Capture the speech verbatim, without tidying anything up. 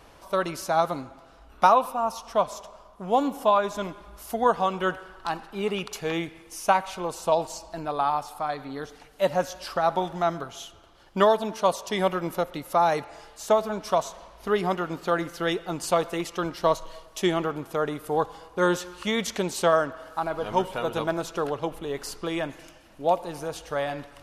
thirty-seven. Belfast Trust, one thousand four hundred eighty-two sexual assaults in the last five years. It has trebled, members. Northern Trust, two hundred fifty-five. Southern Trust, three hundred thirty-three. And South Eastern Trust, two hundred thirty-four. There is huge concern, and I would Members hope that the Minister will hopefully explain what is this trend